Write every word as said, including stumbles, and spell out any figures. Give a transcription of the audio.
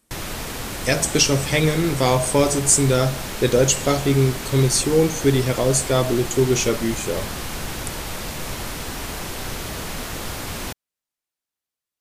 Erzbischof Hengen war auch Vorsitzender der deutschsprachigen Kommission für die Herausgabe liturgischer Bücher.